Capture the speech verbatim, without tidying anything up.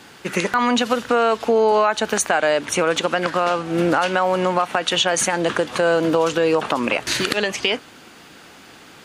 Am început cu acea testare psihologică pentru că al meu nu va face șase ani decât în douăzeci și doi octombrie. Și îl înscrieți?